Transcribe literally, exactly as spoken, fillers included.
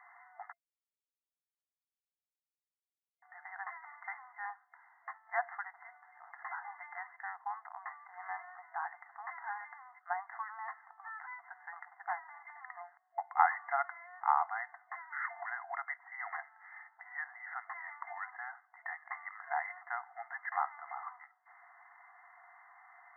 Alltag, Arbeit, Schule oder Beziehungen. Wir liefern dir Impulse, die dein Leben leichter und entspannter machen.